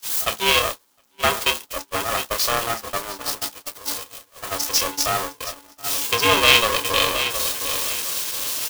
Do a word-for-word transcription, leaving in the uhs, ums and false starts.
Aquí, aquí bueno, las personas, las especializadas, que siguen viendo lo que